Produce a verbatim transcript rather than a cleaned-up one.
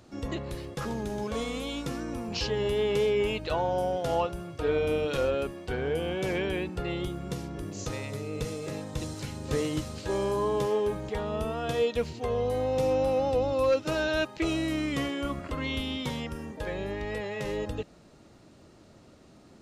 cooling shade on the burning sand, faithful guide for the pilgrim band.